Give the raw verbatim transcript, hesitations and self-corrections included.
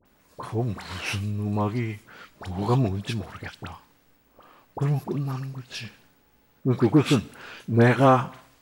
그 무슨 음악이 뭐가 뭔지 모르겠다. 그러면 끝나는 거지. 그것은 내가